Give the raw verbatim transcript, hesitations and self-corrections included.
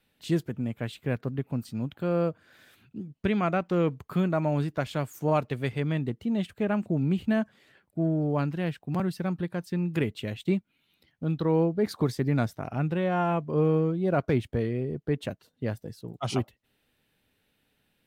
apreciez pe tine ca și creator de conținut, că prima dată când am auzit așa foarte vehement de tine, știu că eram cu Mihnea, cu Andreea și cu Marius, eram plecați în Grecia, știi? Într-o excursie din asta. Andreea uh, era pe aici, pe, pe chat. Ia stai să o uite.